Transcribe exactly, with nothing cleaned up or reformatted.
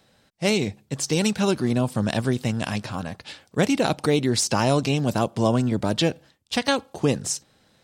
Hey, it's Danny Pellegrino from Everything Iconic. Ready to upgrade your style game without blowing your budget? Check out Quince.